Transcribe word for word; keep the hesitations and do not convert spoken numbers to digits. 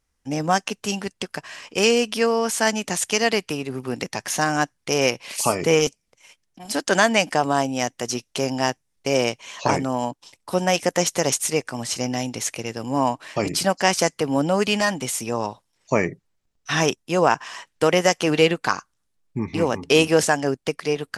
ね、マーケティングっていうか、営業さんに助けられている部分でたくさんあって、はい。で、ちょっと何年か前にやった実験があって、はい。あの、こんな言い方したら失礼かもしれないんですけれども、はい。うちの会社って物売りなんですよ。はい。はい。要は、どれだけ売れるか。うん、うん、要はうん、うん。営業さんが売ってくれる